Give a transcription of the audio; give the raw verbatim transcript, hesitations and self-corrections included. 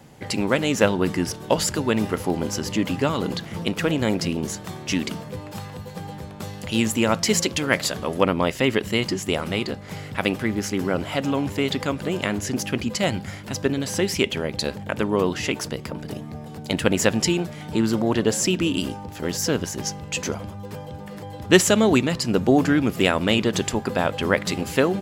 Renee Zellweger's Oscar-winning performance as Judy Garland in twenty nineteen's Judy. He is the artistic director of one of my favourite theatres, the Almeida, having previously run Headlong Theatre Company, and since twenty ten has been an associate director at the Royal Shakespeare Company. In twenty seventeen, he was awarded a C B E for his services to drama. This summer we met in the boardroom of the Almeida to talk about directing film,